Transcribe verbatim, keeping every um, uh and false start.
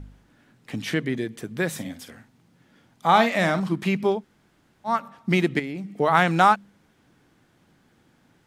contributed to this answer. I am who people want me to be, or I am not